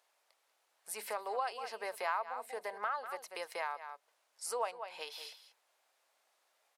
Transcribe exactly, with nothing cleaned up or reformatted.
Sie verlor ihre Bewerbung für den Malwettbewerb. So ein Pech.